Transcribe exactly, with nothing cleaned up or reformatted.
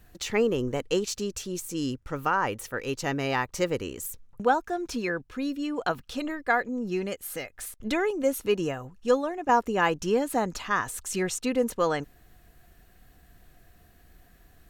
Training that H D T C provides for H M A activities. Welcome to your preview of Kindergarten Unit six. During this video, you'll learn about the ideas and tasks your students will encounter.